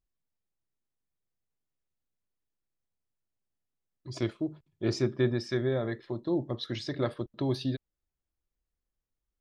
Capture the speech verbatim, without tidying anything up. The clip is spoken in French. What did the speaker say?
C'est fou. Et c'était des C V avec photo ou pas? Parce que je sais que la photo aussi.